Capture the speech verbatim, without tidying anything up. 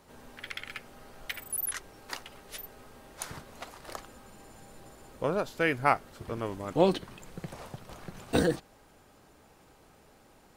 Why is that staying hacked? Oh, never mind. Well,